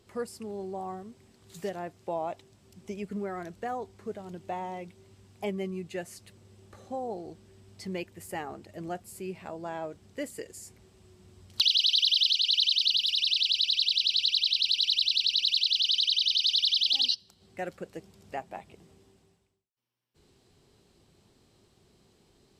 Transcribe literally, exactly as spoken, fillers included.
personal alarm that I've bought that you can wear on a belt, put on a bag, and then you just pull to make the sound. And let's see how loud this is. And got to put the, that back in.